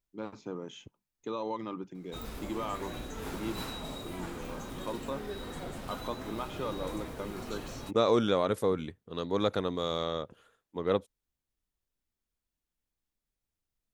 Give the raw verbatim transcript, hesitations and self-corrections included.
بس يا باشا، كده عورنا البتنجان. تيجي بقى على الرز، تجيب الخلطة. عارف خلطة المحشي ولا أقول لك تعمل إزاي؟ لا قول لي، لو عارفها قول لي. انا بقول لك انا ما ما جربت.